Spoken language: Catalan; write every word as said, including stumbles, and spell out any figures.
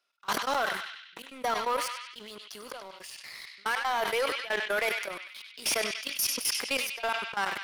Ador, vint d'agost i vint-i-u d'agost, Mare de Déu del Loreto i Santíssims Crists de l'Empar.